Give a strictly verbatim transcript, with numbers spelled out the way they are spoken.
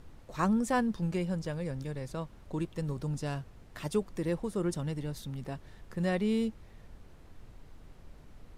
광산 붕괴 현장을 연결해서 고립된 노동자 가족들의 호소를 전해드렸습니다. 그날이